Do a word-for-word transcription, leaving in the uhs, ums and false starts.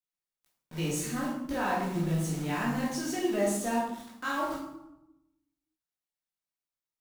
Deshalb tragen die Brasilianer zu Silvester auch